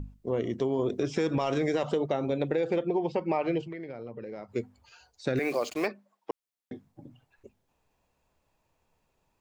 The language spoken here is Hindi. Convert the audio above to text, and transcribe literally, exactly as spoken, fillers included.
वही तो वो इससे मार्जिन के हिसाब से वो काम करना पड़ेगा, फिर अपने को वो सब मार्जिन उसमें ही निकालना पड़ेगा आपके सेलिंग कॉस्ट में।